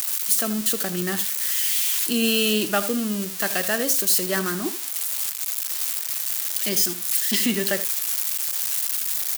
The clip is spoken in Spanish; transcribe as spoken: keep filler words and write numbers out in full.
gusta mucho caminar. Y va con un tacatá de esto, se llama, ¿no? Eso, el video tacatá.